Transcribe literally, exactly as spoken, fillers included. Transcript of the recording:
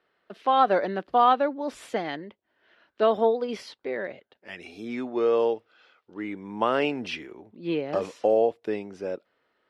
the Father, and the Father will send the Holy Spirit. And he will remind you yes. of all things that